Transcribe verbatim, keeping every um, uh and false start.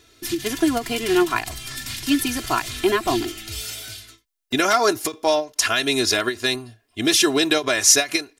Be physically located in Ohio. T N Cs apply. In-app only. You know how in football, timing is everything? You miss your window by a second,